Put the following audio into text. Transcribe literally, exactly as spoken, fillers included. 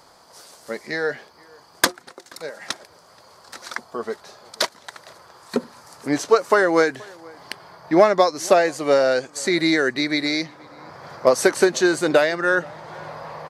right here, there, perfect. When you split firewood, you want about the size of a C D or a D V D, about six inches in diameter.